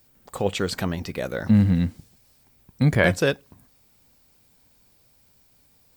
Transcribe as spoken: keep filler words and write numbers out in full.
cultures coming together. Mm-hmm. Okay. That's it.